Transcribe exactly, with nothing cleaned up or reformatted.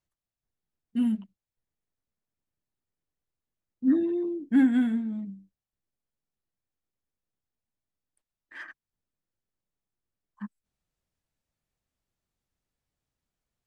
うん。うーん、うんうんうんうん。あ